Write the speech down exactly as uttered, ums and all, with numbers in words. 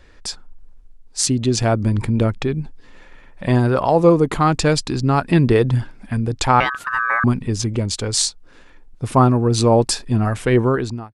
Sieges have been conducted, and although the contest is not ended and the tide for the moment is against us, the final result in our favor is not